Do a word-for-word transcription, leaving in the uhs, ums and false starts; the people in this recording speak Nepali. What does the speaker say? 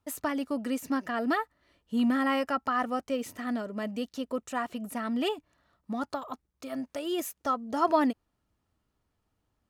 यसपालिको ग्रीष्मकालमा हिमालयका पार्वत्य स्थानहरूमा देखिएको ट्राफिक जामले म त अत्यन्तै स्तब्ध बनेँ।